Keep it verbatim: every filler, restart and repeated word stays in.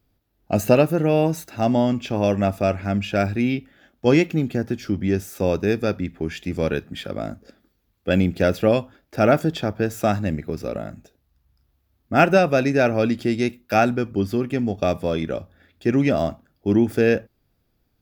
از طرف راست همان چهار نفر همشهری با یک نیمکت چوبی ساده و بی پشتی وارد می شوند و نیمکت را طرف چپ صحنه می گذارند. مرد اولی در حالی که یک قلب بزرگ مقوایی را که روی آن حروف